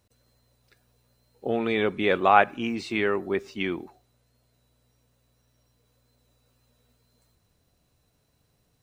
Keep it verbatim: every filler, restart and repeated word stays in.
Only it'll be a lot easier with you.